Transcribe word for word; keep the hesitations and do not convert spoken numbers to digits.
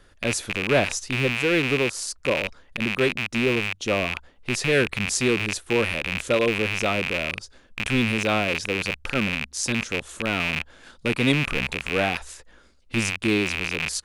As for the rest, he had very little skull and a great deal of jaw. His hair concealed his forehead and fell over his eyebrows. Between his eyes there was a permanent central frown, like an imprint of wrath. His gaze was